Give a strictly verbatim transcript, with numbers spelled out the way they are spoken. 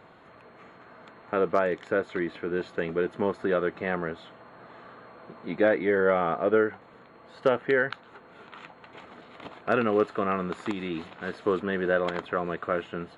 how to buy accessories for this thing, but it's mostly other cameras. You got your uh, other stuff here. I don't know what's going on in the C D. I suppose maybe that'll answer all my questions.